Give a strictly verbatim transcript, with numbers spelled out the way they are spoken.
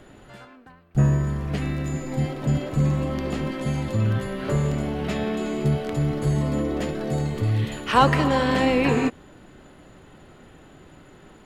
How can I